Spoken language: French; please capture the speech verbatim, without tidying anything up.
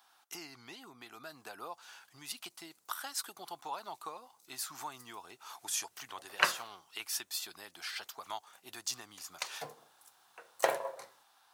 aimée aux mélomanes d'alors, une musique était presque contemporaine encore et souvent ignorée, au surplus dans des versions exceptionnelles de chatoiement et de dynamisme.